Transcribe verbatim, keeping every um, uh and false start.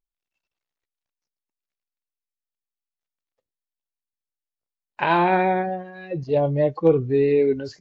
Ah, ya me acordé, unos